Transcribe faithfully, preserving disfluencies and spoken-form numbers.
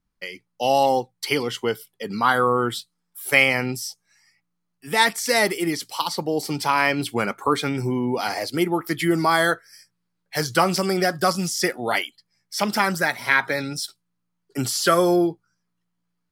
all Taylor Swift admirers, fans. That said, it is possible sometimes when a person who uh, has made work that you admire has done something that doesn't sit right. Sometimes that happens. And so